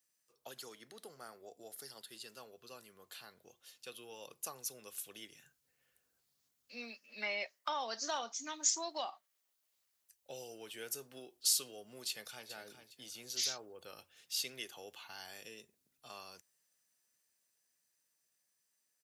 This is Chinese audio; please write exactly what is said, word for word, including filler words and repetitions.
哦，有一部动漫我我非常推荐，但我不知道你有没有看过，叫做《葬送的芙莉莲》。嗯，没哦，我知道，我听他们说过。哦，我觉得这部是我目前看下来已经是在我的心里头排呃